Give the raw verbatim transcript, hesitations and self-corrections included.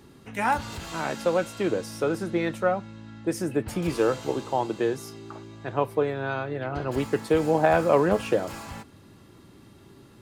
Yeah. All right, so let's do this. So this is the intro. This is the teaser, what we call in the biz, and hopefully in a, you know in a week or two we'll have a real show.